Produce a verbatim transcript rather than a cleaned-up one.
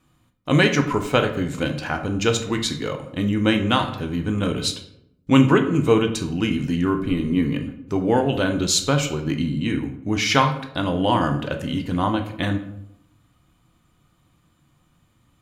A major prophetic event happened just weeks ago, and you may not have even noticed. When Britain voted to leave the European Union, the world, and especially the E U, was shocked and alarmed at the economic and